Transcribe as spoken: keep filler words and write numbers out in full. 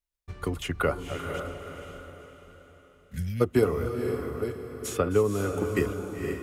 Колчака. Во-первых, соленая купель.